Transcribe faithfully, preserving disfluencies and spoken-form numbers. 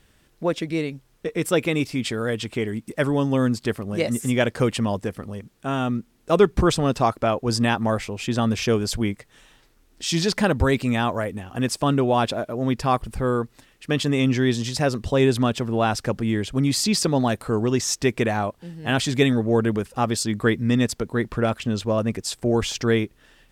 what you're getting. It's like any teacher or educator. Everyone learns differently, yes. and, and you got to coach them all differently. Um, the other person I want to talk about was Nat Marshall. She's on the show this week. She's just kind of breaking out right now, and it's fun to watch. I, when we talked with her, she mentioned the injuries, and she just hasn't played as much over the last couple of years. When you see someone like her really stick it out, mm-hmm. and now she's getting rewarded with obviously great minutes, but great production as well. I think it's four straight